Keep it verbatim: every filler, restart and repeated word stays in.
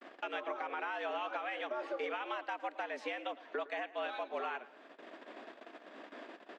A nuestro camarada Diosdado Cabello y vamos a estar fortaleciendo lo que es el poder popular.